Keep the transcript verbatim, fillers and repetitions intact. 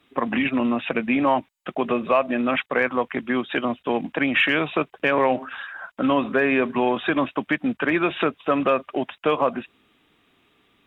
približno na sredino, tako da zadnji naš predlog je bil sedemsto triinšestdeset evrov, no zdaj je bilo sedemsto petintrideset, sem da od tega